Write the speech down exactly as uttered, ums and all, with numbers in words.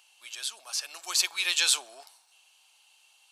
Qui Gesù, ma se non vuoi seguire Gesù?